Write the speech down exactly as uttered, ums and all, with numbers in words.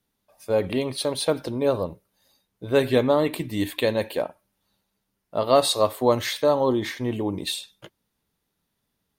Tagi d tamsalt-nniḍen, d agama i k-id-yefkan akka, ɣas ɣef wannect-a ur yecni Lewnis.